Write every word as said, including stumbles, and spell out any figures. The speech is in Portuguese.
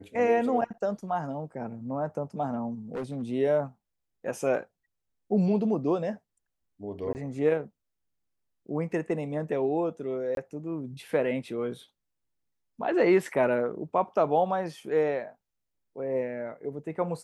É, não é tanto mais não, cara. Não é tanto mais não. Hoje em dia, essa... o mundo mudou, né? Mudou. Hoje em dia, o entretenimento é outro, é tudo diferente hoje. Mas é isso, cara. O papo tá bom, mas é, é, eu vou ter que almoçar